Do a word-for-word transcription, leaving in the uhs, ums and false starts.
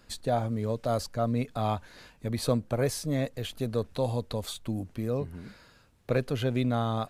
vzťahmi, otázkami a ja by som presne ešte do tohoto vstúpil, mm-hmm. pretože vy na